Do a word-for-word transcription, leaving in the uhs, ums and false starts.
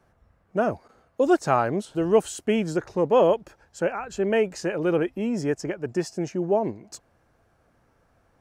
No. Other times, the rough speeds the club up, so it actually makes it a little bit easier to get the distance you want.